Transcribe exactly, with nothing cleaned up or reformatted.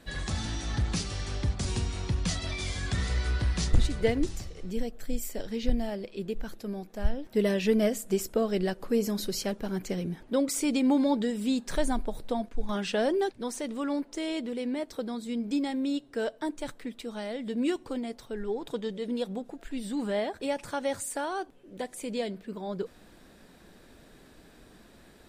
Brigitte Dent, directrice régionale et départementale de la jeunesse, des sports et de la cohésion sociale par intérim. Donc c'est des moments de vie très importants pour un jeune, dans cette volonté de les mettre dans une dynamique interculturelle, de mieux connaître l'autre, de devenir beaucoup plus ouvert et à travers ça d'accéder à une plus grande